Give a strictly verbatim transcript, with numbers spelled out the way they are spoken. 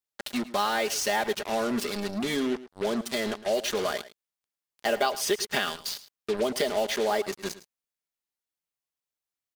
you buy Savage Arms in the new one ten Ultralight. At about six pounds, the one ten Ultralight is